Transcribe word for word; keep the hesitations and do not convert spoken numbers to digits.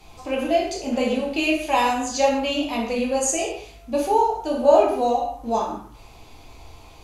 Prevalent in the U K, France, Germany and the U S A before the World War One.